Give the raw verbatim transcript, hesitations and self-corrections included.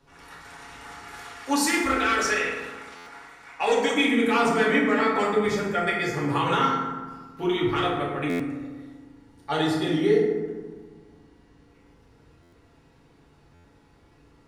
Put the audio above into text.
उसी प्रकार से औद्योगिक विकास में भी बड़ा कंट्रीब्यूशन करने की संभावना पूर्वी भारत में पड़ी और इसके लिए